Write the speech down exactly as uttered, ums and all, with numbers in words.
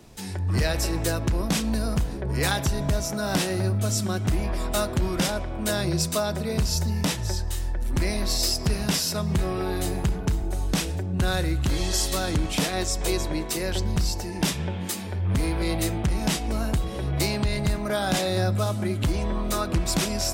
Я тебя помню, я тебя знаю, посмотри аккуратно из-под ресниц. Вместе со мной нареки свою часть безмятежности именем пепла, именем рая, вопреки многим смыслам.